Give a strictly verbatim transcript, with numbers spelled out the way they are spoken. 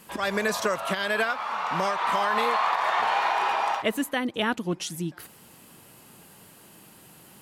Prime Minister of Canada, Mark Carney. Es ist ein Erdrutschsieg